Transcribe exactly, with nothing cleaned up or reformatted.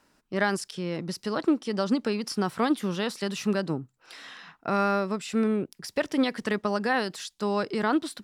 иранские беспилотники должны появиться на фронте уже в следующем году. В общем, эксперты некоторые полагают, что Иран поступает